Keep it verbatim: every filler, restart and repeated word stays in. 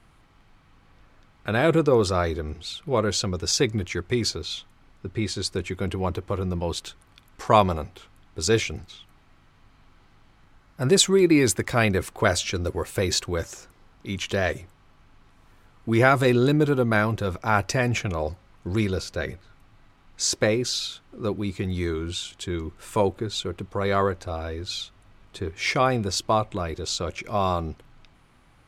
And out of those items, what are some of the signature pieces, the pieces that you're going to want to put in the most prominent positions? And this really is the kind of question that we're faced with each day. We have a limited amount of attentional real estate, space that we can use to focus or to prioritize, to shine the spotlight as such on